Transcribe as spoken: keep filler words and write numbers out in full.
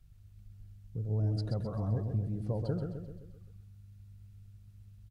with a lens cover on it, U V filter.